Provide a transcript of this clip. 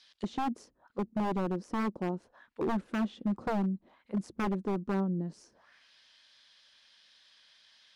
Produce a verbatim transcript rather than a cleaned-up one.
The sheets looked made out of sailcloth, but were fresh and clean in spite of their brownness.